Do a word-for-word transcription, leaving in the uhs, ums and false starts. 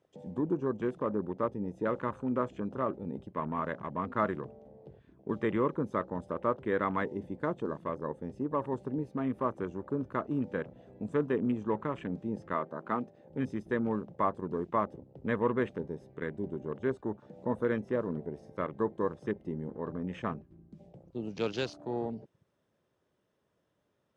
Dudu Georgescu a debutat inițial ca fundaș central în echipa mare a bancarilor. Ulterior, când s-a constatat că era mai eficace la faza ofensivă, a fost trimis mai în față, jucând ca Inter, un fel de mijlocaș împins ca atacant în sistemul patru doi patru. Ne vorbește despre Dudu Georgescu conferențiar universitar doctor Septimiu Ormenișan. Dudu Georgescu